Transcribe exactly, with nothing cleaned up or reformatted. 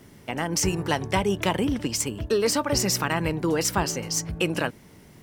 Anant-s'hi implantar-hi carril bici. Les obres es faran en dues fases. Entre